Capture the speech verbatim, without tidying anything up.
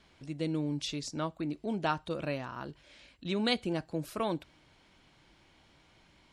di denuncis, no? Quindi un dato reale. Li mettono a confronto